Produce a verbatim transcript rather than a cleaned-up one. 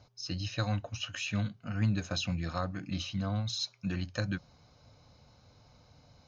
Ces différentes constructions ruinent de façon durable les finances de l'État de Bangladesh.